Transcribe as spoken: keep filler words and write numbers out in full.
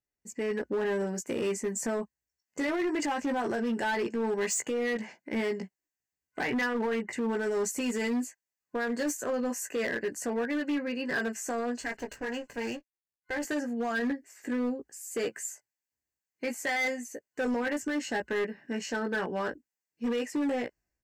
It's been one of those days. And so today we're going to be talking about loving God even when we're scared. And right now I'm going through one of those seasons where I'm just a little scared. And so we're going to be reading out of Psalm chapter twenty-three, verses one through six. It says, "The Lord is my shepherd, I shall not want. He makes me lie,